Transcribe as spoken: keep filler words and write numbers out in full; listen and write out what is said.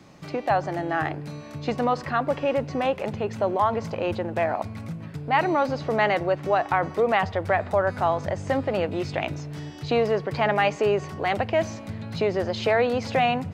two thousand nine. She's the most complicated to make and takes the longest to age in the barrel. Madame Rose is fermented with what our brewmaster Brett Porter calls a symphony of yeast strains. She uses Brettanomyces lambicus, she uses a sherry yeast strain,